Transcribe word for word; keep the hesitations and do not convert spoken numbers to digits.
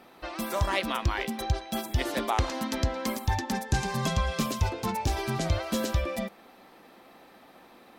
Dorai mamai, ese bala.